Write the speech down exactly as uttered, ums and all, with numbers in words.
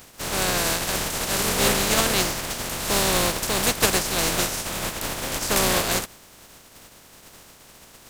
uh, I'm, I'm really yawning for, for victories like this. So I